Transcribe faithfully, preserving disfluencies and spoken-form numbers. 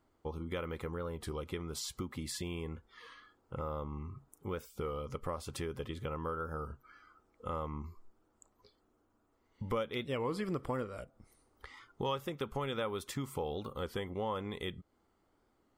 well, we've got to make him really into, like, give him this spooky scene um, with the the prostitute that he's going to murder her. Um, but it, yeah, what was even the point of that? Well, I think the point of that was twofold. I think, one, it